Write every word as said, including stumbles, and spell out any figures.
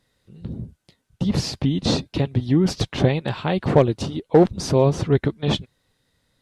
Deep speech can be used to train a high-quality, open-source recognition.